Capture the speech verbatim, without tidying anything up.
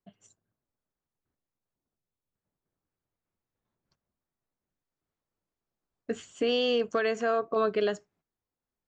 Pues, sí, por eso como que las